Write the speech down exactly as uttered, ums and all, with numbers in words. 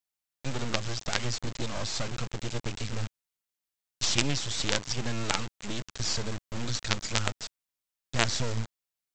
über den Laufe des Tages mit ihren Aussagen kaputt, da denke ich mir, ich schäme mich so sehr, dass ich in einem Land lebe, das einen Bundeskanzler hat, der so